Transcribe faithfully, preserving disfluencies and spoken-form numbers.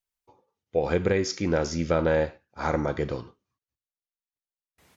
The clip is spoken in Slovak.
po hebrejsky nazývané Harmagedon.